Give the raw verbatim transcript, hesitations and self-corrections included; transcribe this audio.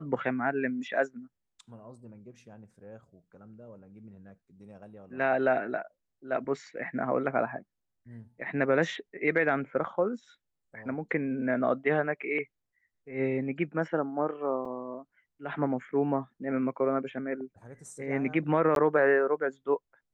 اطبخ يا معلم، مش ازمه. ما انا قصدي ما نجيبش يعني فراخ والكلام ده، ولا نجيب من هناك؟ الدنيا غاليه ولا لا رخيصه؟ لا لا لا، بص احنا هقول لك على حاجه. امم. احنا بلاش ابعد عن الفراخ خالص. احنا اه. ممكن نقضيها هناك ايه, إيه نجيب مثلا مره لحمه مفرومه، نعمل مكرونه بشاميل. الحاجات إيه السريعه نجيب يعني. مره ربع ربع صدوق.